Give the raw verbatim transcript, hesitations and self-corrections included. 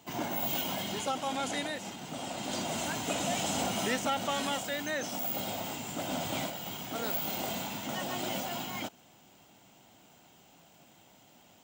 Bisa Pak Masinis? Bisa Pak Masinis? Ada.